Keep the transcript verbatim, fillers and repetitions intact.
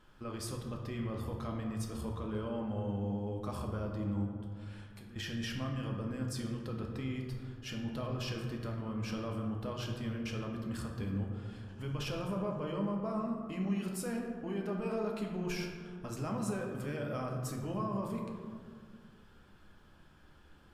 להריסות בתים על חוק קמיניץ וחוק הלאום, או ככה בעדינות, כדי שנשמע מרבני הציונות הדתית שמותר לשבת איתנו בממשלה ומותר שתהיה ממשלה בתמיכתנו, ובשלב הבא, ביום הבא, אם הוא ירצה, הוא ידבר על הכיבוש. אז למה זה, והציבור הערבי